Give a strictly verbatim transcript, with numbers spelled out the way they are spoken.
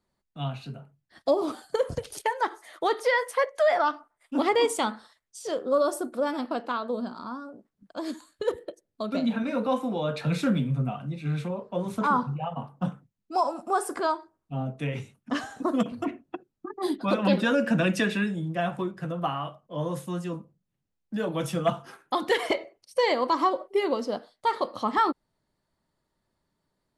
啊，是的。哦，天呐，我居然猜对了！我还在想是俄罗斯不在那块大陆上啊。不，你 OK。还没有告诉我城市名字呢，你只是说俄罗斯是国啊，家嘛？莫莫斯科。啊，对。我我觉 OK。得可能确实你应该会可能把俄罗斯就略过去了。哦，对对，我把它略过去了，但好好像